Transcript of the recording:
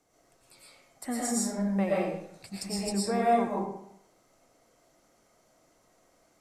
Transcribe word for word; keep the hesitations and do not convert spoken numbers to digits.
Tasman Bay contains a rare hope